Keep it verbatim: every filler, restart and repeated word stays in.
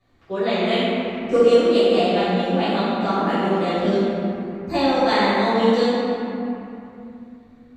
của Levesque chủ yếu giảng dạy bằng những bài học có nội dung đời thường. Theo bà Morgan,